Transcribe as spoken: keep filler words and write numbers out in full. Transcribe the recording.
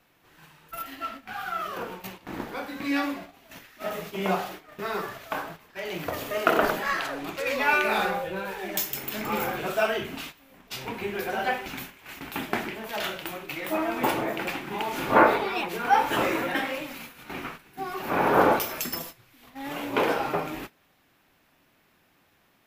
Cắt thịt kim. Cắt thịt kim. À. Cái này, cái này. Cái nhang à. Cắt ra đi. Không kiếm được cắt ra.